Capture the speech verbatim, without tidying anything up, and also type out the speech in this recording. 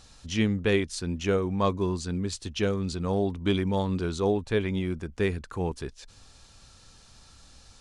Jim Bates and Joe Muggles and Mister Jones and old Billy Monders all telling you that they had caught it.